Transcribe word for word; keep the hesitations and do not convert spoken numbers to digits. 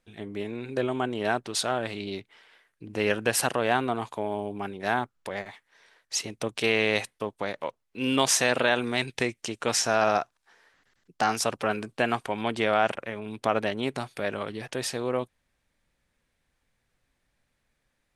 en bien de la humanidad, tú sabes, y de ir desarrollándonos como humanidad, pues siento que esto, pues, o- no sé realmente qué cosa tan sorprendente nos podemos llevar en un par de añitos, pero yo estoy seguro